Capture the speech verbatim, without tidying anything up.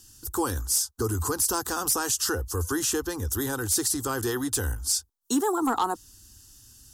with Quince. Go to quince.com slash trip for free shipping and three sixty-five day returns. Even when we're on a